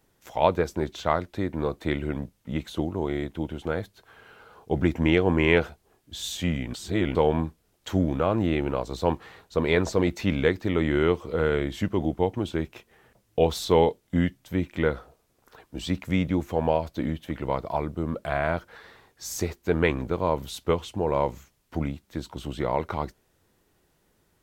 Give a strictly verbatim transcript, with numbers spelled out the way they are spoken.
fra Destiny's Child-tiden og til hun gikk solo i to tusen og ett, og blitt mer og mer synlig som toneangivende, altså som, som en som i tillegg til å gjøre uh, supergod popmusikk, også utvikle musikkvideoformatet, utvikle hva et album er, sette mengder av spørsmål av politisk og sosial karakter.